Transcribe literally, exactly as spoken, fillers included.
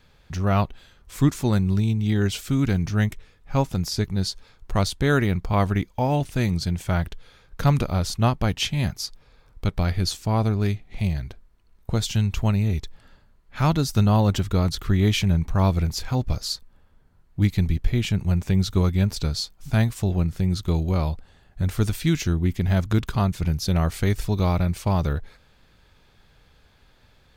drought, fruitful and lean years, food and drink, health and sickness, prosperity and poverty, all things, in fact, come to us not by chance, but by his fatherly hand. Question twenty-eight. How does the knowledge of God's creation and providence help us? We can be patient when things go against us, thankful when things go well, and for the future we can have good confidence in our faithful God and Father.